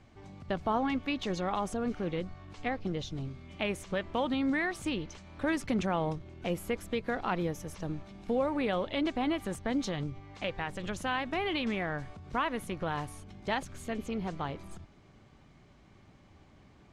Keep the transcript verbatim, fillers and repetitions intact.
The following features are also included: air conditioning, a split folding rear seat, cruise control, a six-speaker audio system, four-wheel independent suspension, a passenger side vanity mirror, privacy glass, dusk sensing headlights.